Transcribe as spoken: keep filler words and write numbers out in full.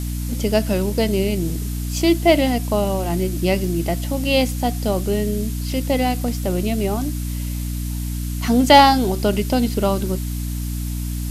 제가 결국에는 실패를 할 거라는 이야기입니다. 초기의 스타트업은 실패를 할 것이다. 왜냐면 당장 어떤 리턴이 돌아오는 것